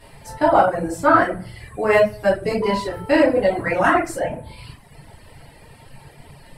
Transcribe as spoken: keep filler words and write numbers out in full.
pillow in the sun with a big dish of food and relaxing.